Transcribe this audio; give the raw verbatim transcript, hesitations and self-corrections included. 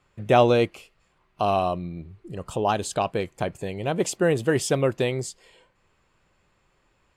psychedelic, um, you know, kaleidoscopic type thing. And I've experienced very similar things